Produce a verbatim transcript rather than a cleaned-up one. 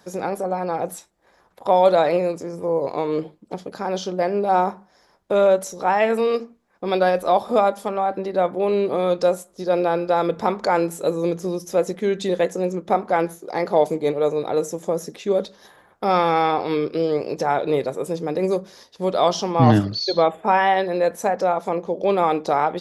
bisschen Angst alleine als Frau da irgendwie so ähm, afrikanische Länder äh, zu reisen. Wenn man da jetzt auch hört von Leuten, die da wohnen, äh, dass die dann, dann da mit Pumpguns, also mit so zwei Security rechts und links mit Pumpguns einkaufen gehen oder so und alles so voll secured. Äh, und, mh, da, nee, das ist nicht mein Ding so. Ich wurde auch schon mal auf Ja. überfallen in der Zeit da von Corona und da habe